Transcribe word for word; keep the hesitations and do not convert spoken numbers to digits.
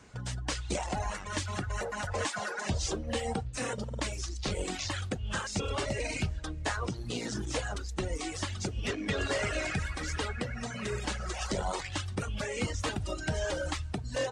Some little time amazes change. Pass away, a thousand years of time and space. So emulate, stop the movement, talk. The man stuff for love.